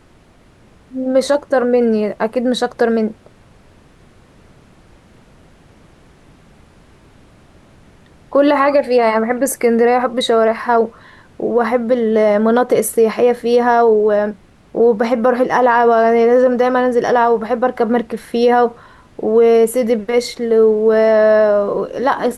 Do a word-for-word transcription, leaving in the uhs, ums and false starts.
مش اكتر مني، اكيد مش اكتر مني. كل حاجة فيها يعني، بحب اسكندرية، بحب شوارعها و... وبحب المناطق السياحية فيها و... وبحب اروح القلعة، يعني لازم دايما انزل القلعة، وبحب اركب مركب فيها و... وسيدي بشر و... لا